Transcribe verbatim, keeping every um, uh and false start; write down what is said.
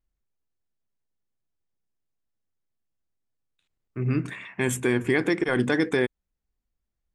Ujú. Este, fíjate que ahorita que te